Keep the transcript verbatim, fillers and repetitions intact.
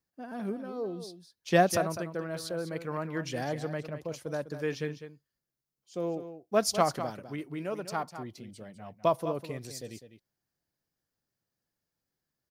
Uh, who knows? Jets, Jets, I don't think they're necessarily making a run. Your Jags are making a push for that division. So let's talk about it. We we know the top three teams right now: Buffalo, Kansas City.